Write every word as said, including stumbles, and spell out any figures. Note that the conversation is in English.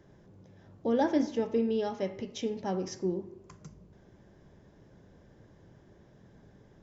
Olaf is dropping me off at Pei Chun Public School